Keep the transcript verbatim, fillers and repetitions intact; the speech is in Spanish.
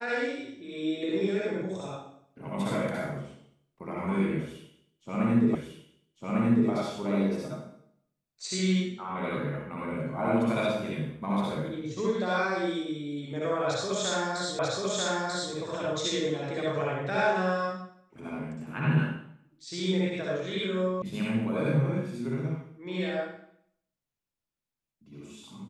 ahí y le pido que me empuja. Pero vamos a ver, Carlos, por el amor de Dios, solamente, solamente pasas por ahí y ya está. Sí. No me lo creo, no me lo creo. Ahora lo estarás haciendo, vamos a ver. Me insulta y me roba las cosas, las cosas, me coge la mochila y me la tira por la ventana. ¿Por la ventana? Sí, me quita los libros. Enséñame un cuaderno, a ver si es verdad. Mira. Dios santo.